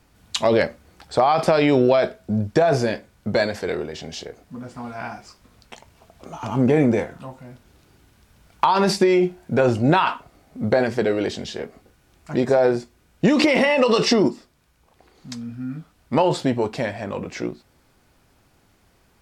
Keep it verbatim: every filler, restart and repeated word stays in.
Okay, so I'll tell you what doesn't benefit a relationship. But that's not what I asked. I'm getting there. Okay. Honesty does not benefit a relationship because you can't handle the truth. Mm-hmm. Most people can't handle the truth.